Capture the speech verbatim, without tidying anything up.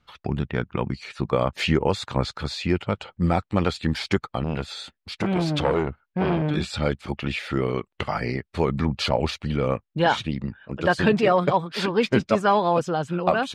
oder der, glaube ich, sogar vier Oscars kassiert hat, merkt man das dem Stück an. Das Stück hm. ist toll. Und ist halt wirklich für drei Vollblut-Schauspieler ja. geschrieben. Und da könnt ihr auch, auch so richtig die Sau rauslassen, oder?